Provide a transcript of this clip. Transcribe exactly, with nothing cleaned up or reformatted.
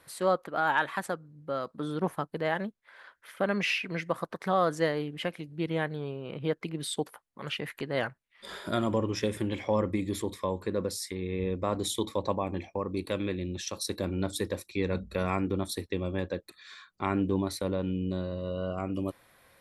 بس هو بتبقى على حسب بظروفها كده يعني. فانا مش مش بخطط لها زي بشكل كبير يعني. هي بتيجي بالصدفة، انا شايف كده يعني. انا برضو شايف ان الحوار بيجي صدفة وكده، بس بعد الصدفة طبعا الحوار بيكمل ان الشخص كان نفس تفكيرك، عنده نفس اهتماماتك، عنده مثلا عنده